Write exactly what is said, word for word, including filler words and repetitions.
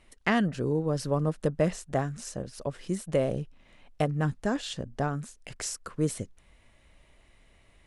Andrew was one of the best dancers of his day, and Natasha danced exquisite.